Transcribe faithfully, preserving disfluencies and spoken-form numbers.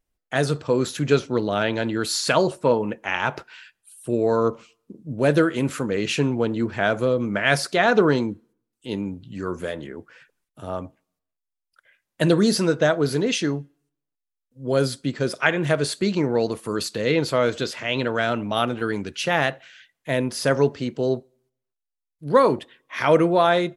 as opposed to just relying on your cell phone app for weather information when you have a mass gathering in your venue. Um, and the reason that that was an issue was because I didn't have a speaking role the first day. And so I was just hanging around monitoring the chat, and several people wrote, how do I